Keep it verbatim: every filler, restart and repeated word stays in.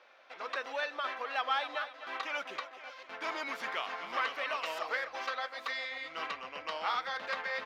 No te duermas con la vaina. ¿Qué lo que? Dame música. Mal veloso. Me puse la bici. No, no, no, no, no. Hágate